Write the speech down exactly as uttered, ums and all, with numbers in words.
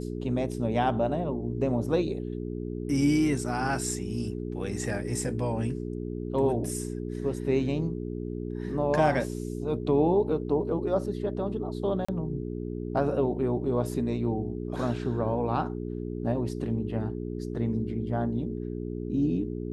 Kimetsu no Yaiba, né? O Demon Slayer. Isso, ah, sim. Pô, esse é, esse é bom, hein? Oh, gostei, hein? Nossa, cara, eu tô, eu tô, eu, eu assisti até onde lançou, né? No, eu, eu, eu assinei o Crunchyroll lá, né? O streaming de, streaming de, de anime. E